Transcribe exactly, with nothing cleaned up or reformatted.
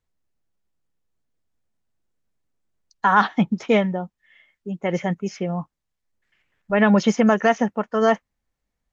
Ah, entiendo. Interesantísimo. Bueno, muchísimas gracias por todo